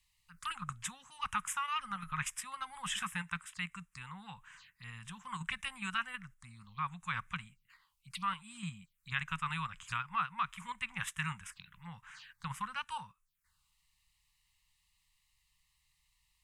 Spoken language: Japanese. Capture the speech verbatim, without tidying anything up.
とにかく情報がたくさんある中から必要なものを取捨選択していくっていうのを、えー、情報の受け手に委ねるっていうのが僕はやっぱり一番いいやり方のような気が、まあまあ基本的にはしてるんですけれども、でもそれだと